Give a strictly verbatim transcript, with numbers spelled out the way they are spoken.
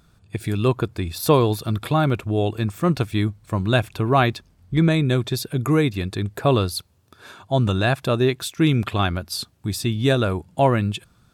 If you look at the soils and climate wall in front of you from left to right, you may notice a gradient in colours. On the left are the extreme climates. We see yellow, orange